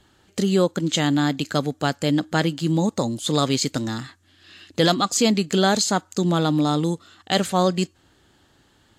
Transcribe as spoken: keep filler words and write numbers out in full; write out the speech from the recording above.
Trio Kencana di Kabupaten Parigi Motong, Sulawesi Tengah. Dalam aksi yang digelar Sabtu malam lalu, Ervaldi